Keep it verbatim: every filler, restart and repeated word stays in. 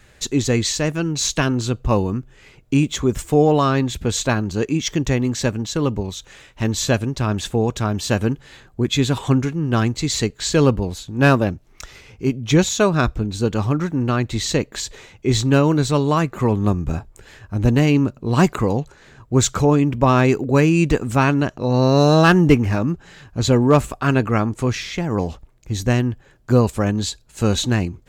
This is a seven-stanza poem, each with four lines per stanza, each containing seven syllables, hence seven times four times seven, which is one hundred ninety-six syllables. Now then, it just so happens that one hundred ninety-six is known as a Lychrel number, and the name Lychrel was coined by Wade Van Landingham as a rough anagram for Cheryl, his then girlfriend's first name.